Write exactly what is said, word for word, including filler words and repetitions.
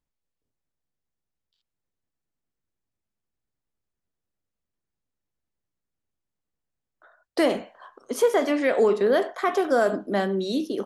对，现在就是我觉得它这个呃谜底